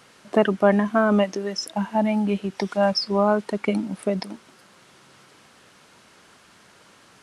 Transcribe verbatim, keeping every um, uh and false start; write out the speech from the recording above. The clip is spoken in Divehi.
އަތަރު ބަނަހައިމެދުވެސް އަހަރެންގެ ހިތުގައި ސުވާލުތަކެއް އުފެދުން